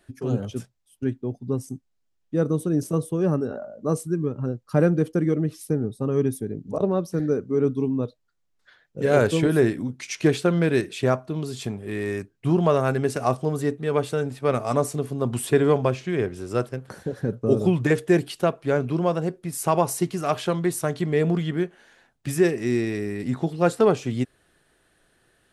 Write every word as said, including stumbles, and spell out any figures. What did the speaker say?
Çoluk Evet. sürekli okuldasın. Bir yerden sonra insan soğuyor. Hani nasıl diyeyim mi? Hani kalem defter görmek istemiyor. Sana öyle söyleyeyim. Var mı abi sende böyle durumlar? E, Ya okuyor musun? şöyle küçük yaştan beri şey yaptığımız için e, durmadan hani mesela aklımız yetmeye başladığından itibaren ana sınıfında bu serüven başlıyor ya bize zaten. Doğru. Okul, defter, kitap yani durmadan hep bir sabah sekiz akşam beş sanki memur gibi bize e, ilkokul kaçta başlıyor?